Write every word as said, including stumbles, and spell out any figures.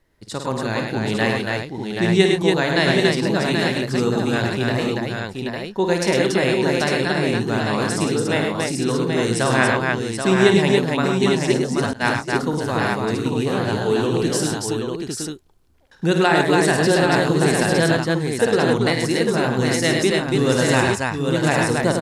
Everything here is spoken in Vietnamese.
cho con gái của người này. Tuy nhiên cô gái này chính là người thừa của nàng khi nãy. Cô gái trẻ lúc này đưa tay này và nói xin lỗi mẹ, xin lỗi người giao hàng. Tuy nhiên hành động mang nhiên dịch giả tạm chứ không phải với ý nghĩa là hối lỗi thực sự. Ngược lại với giả chân là không thể giả chân, tức là một nét diễn mà người xem biết vừa là giả nhưng lại giống thật.